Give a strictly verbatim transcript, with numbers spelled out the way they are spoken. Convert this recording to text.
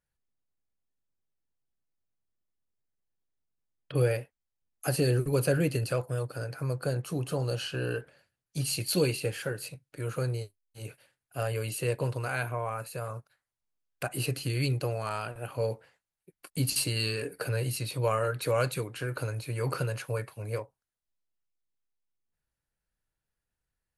对，而且如果在瑞典交朋友，可能他们更注重的是一起做一些事情，比如说你你呃有一些共同的爱好啊，像打一些体育运动啊，然后一起可能一起去玩儿，久而久之，可能就有可能成为朋友。